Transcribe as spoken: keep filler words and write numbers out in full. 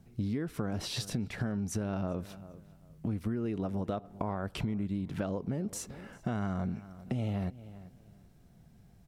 year for us just in terms of we've really leveled up our community development, um, and